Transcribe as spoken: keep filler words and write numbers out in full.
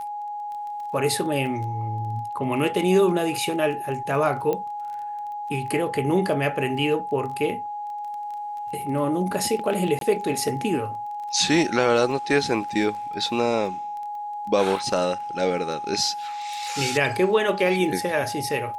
Por eso me, como no he tenido una adicción al, al tabaco, y creo que nunca me he aprendido porque eh, no, nunca sé cuál es el efecto y el sentido. Sí, la verdad no tiene sentido. Es una babosada, la verdad. Es... Mirá, qué bueno que alguien sí. sea sincero.